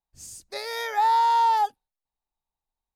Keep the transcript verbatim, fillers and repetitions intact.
Spirit,